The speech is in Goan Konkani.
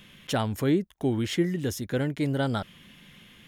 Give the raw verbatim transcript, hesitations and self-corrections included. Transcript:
चांफईत कोविशिल्ड लसीकरण केंद्रां नात.